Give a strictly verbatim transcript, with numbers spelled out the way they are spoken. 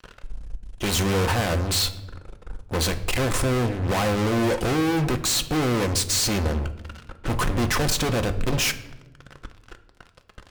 Israel Hands was a careful, wily, old, experienced seaman who could be trusted at a pinch